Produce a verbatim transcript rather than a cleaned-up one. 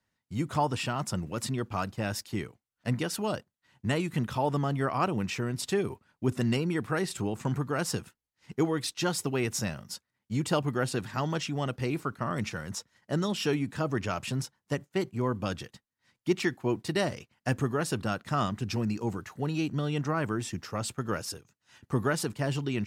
You call the shots on what's in your podcast queue. And guess what? Now you can call them on your auto insurance too with the Name Your Price tool from Progressive. It works just the way it sounds. You tell Progressive how much you want to pay for car insurance, and they'll show you coverage options that fit your budget. Get your quote today at Progressive dot com to join the over twenty-eight million drivers who trust Progressive. Progressive Casualty Insurance